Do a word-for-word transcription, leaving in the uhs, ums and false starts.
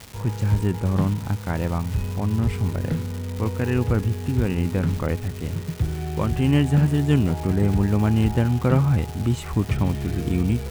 জাহাজের ধরন, আকার এবং পণ্য সম্ভারের প্রকারের উপর ভিত্তি করে নির্ধারণ করে থাকে। কন্টেইনার জাহাজের জন্য টোলের মূল্যমান নির্ধারণ করা হয় বিশ ফুট সমতুল্য ইউনিট